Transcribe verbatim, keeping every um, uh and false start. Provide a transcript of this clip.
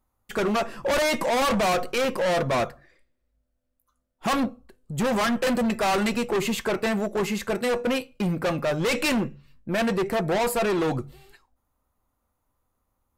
करूंगा। और एक और बात एक और बात हम जो वन टेंथ निकालने की कोशिश करते हैं वो कोशिश करते हैं अपनी इनकम का, लेकिन मैंने देखा बहुत सारे लोग